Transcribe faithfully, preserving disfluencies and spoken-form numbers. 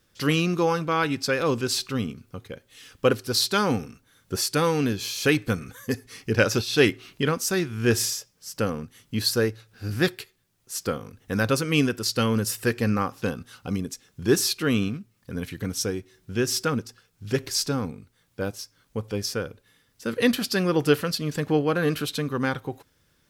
stream going by, you'd say, oh, this stream. Okay. But if it's a stone, the stone is shapen. It has a shape. You don't say this stone. You say thick stone. And that doesn't mean that the stone is thick and not thin. I mean, it's this stream. And then if you're going to say this stone, it's thick stone. That's what they said. It's an interesting little difference. And you think, well, what an interesting grammatical